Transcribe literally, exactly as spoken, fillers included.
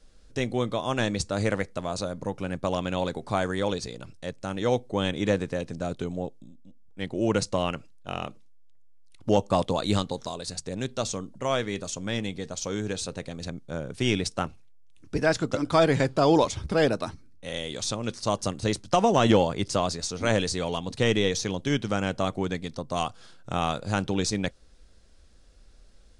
kuinka aneemista ja hirvittävää se Brooklynin pelaaminen oli, kun Kyrie oli siinä. Että tämän joukkueen identiteetin täytyy mu- niinku uudestaan ää, muokkautua ihan totaalisesti. Ja nyt tässä on drivea, tässä on meininkiä, tässä on yhdessä tekemisen ää, fiilistä. Pitäisikö Kyrie heittää ulos, treidata? Ei, jos se on nyt satsan, siis tavallaan joo, itse asiassa, jos rehellisiä ollaan, mutta K D ei ole silloin tyytyväinen, tämä kuitenkin, tota, ää, hän tuli sinne